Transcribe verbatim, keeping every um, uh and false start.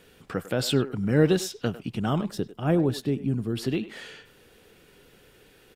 Professor Emeritus of Economics at Iowa State University.